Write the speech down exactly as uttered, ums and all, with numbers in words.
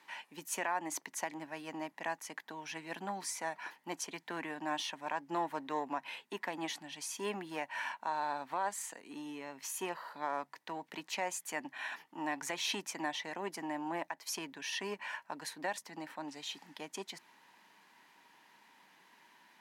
ветераны специальной военной операции, кто уже вернулся на территорию нашего родного дома, и, конечно же, семьи вас и всех, кто причастен к защите нашей Родины. Мы от всей души, Государственный фонд «Защитники Отечества»,